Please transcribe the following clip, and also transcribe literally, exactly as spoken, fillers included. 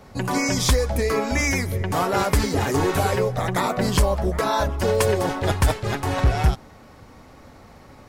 Qui jette livre dans la vie, ayo gayo, caca pigeon pour gâteau.